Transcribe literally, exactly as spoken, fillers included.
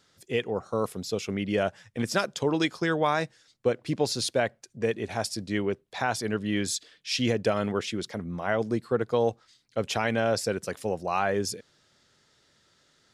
it or her from social media. And it's not totally clear why, but people suspect that it has to do with past interviews she had done where she was kind of mildly critical of China, said it's like full of lies.